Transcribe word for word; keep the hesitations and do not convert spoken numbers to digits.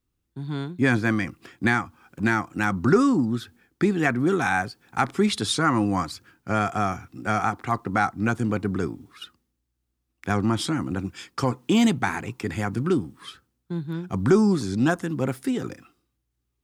Mm-hmm. You understand me? Now, now, now, blues, people have to realize, I preached a sermon once. Uh, uh, uh, I talked about nothing but the blues. That was my sermon. Because anybody can have the blues. Mm-hmm. A blues is nothing but a feeling.